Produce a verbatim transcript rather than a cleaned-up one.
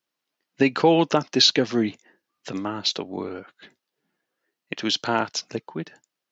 They called that discovery the masterwork. It was part liquid,